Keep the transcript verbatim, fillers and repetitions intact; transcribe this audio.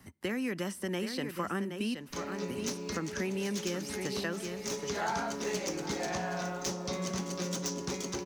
They're your destination, They're your for, destination unbeat- for unbeat from premium gifts to shows.